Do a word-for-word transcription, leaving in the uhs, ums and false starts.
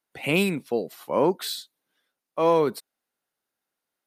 painful, folks. Oh, it's